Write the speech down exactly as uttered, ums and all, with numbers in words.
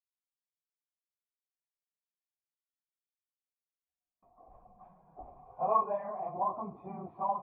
Hello there, and welcome to Salt